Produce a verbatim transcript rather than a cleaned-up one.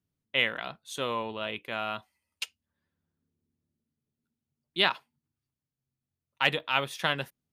era. So like, uh, yeah, I, d- I was trying to